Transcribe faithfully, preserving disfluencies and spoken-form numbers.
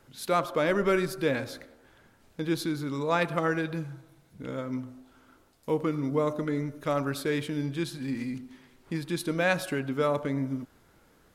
stops by everybody's desk and just is a lighthearted, um, open, welcoming conversation, and just he, he's just a master at developing